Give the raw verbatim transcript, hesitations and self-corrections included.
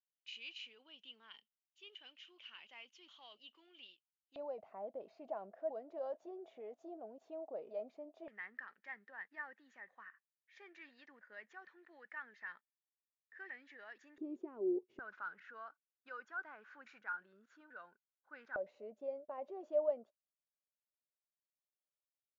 迟迟未定案，坚传出卡在最后一公里。因为台北市长柯文哲坚持基隆轻轨延伸至南港站段要地下化，甚至一度和交通部杠上。柯文哲今天下午受访说，有交代副市长林清荣会找时间把这些问题